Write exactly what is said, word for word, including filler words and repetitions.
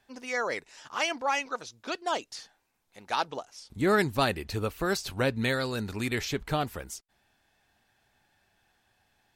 to the air raid. I am Brian Griffiths. Good night, and God bless. You're invited to the first Red Maryland Leadership Conference.